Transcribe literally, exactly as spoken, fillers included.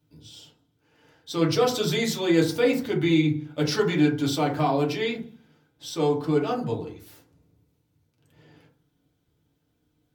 So just as easily as faith could be attributed to psychology, so could unbelief.